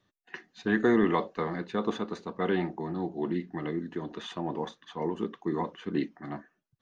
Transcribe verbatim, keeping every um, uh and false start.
Seega ei ole üllatav, et seadus sätestab äriühingu nõukogu liikmele üldjoontes samad vastutuse alused kui juhatuse liikmele.